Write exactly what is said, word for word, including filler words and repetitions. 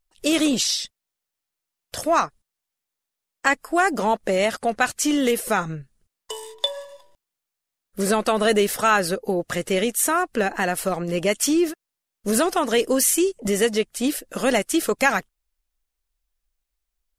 et riche. trois. À quoi grand-père compare-t-il les femmes? Vous entendrez des phrases au prétérit simple à la forme négative. Vous entendrez aussi des adjectifs relatifs au caractère.